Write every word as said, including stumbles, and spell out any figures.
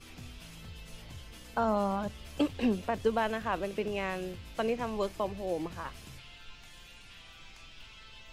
เอ่อปัจจุบันนะคะมันเป็นงานตอนนี้ทำ work from home ค่ะ